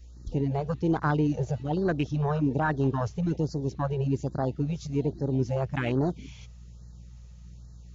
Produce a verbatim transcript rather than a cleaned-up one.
Negotin, ali zahvalila bih i mojim dragim gostima, to su gospodin Ivica Trajković, direktor Muzeja Krajine,